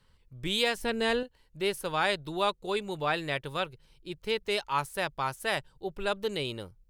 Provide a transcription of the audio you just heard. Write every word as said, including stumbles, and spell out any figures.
BSNL दे स्वाय दूआ कोई mobile network इत्थै ते आस्सै-पास्सै उपलब्ध नेईं न।